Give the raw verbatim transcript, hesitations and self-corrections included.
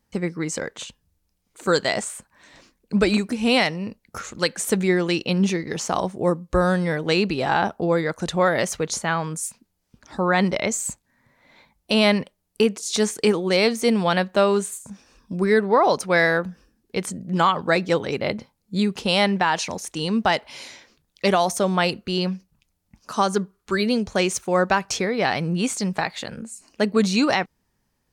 scientific research for this, but you can like severely injure yourself or burn your labia or your clitoris, which sounds horrendous. And it's just, it lives in one of those weird worlds where it's not regulated. You can vaginal steam, but it also might be cause a breeding place for bacteria and yeast infections. Like, would you ever